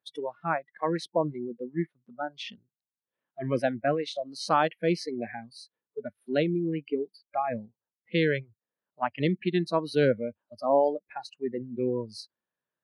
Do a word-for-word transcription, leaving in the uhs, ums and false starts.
was to a height corresponding with the roof of the mansion, and was embellished on the side facing the house with a flamingly gilt dial, peering, like an impudent observer, at all that passed within doors.